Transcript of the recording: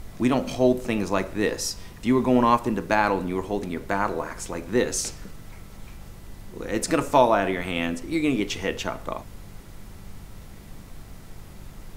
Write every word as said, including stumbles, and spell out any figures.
We don't hold things like this. If you were going off into battle and you were holding your battle axe like this, it's gonna fall out of your hands. You're gonna get your head chopped off.